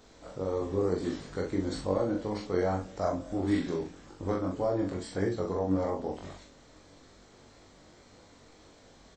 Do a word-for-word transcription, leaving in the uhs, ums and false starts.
выразить какими словами то, что я там увидел. В этом плане предстоит огромная работа.